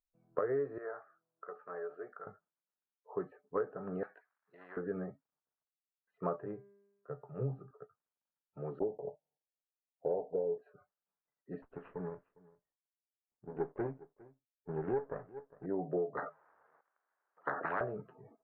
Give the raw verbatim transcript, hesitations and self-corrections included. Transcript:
Поэзия красноязыка, хоть в этом нет ее вины. Смотри, как музыка музыку раздался из тишины. Да ты нелепо и убого, как маленький